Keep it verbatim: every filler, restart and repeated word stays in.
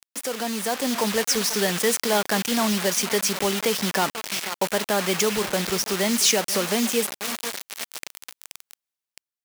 este organizat în complexul studențesc la cantina Universității Politehnica. Oferta de joburi pentru studenți și absolvenți este